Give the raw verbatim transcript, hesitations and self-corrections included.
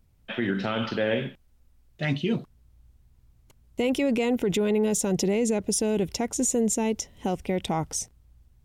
for your time today. Thank you. Thank you again for joining us on today's episode of Texas Insight Healthcare Talks.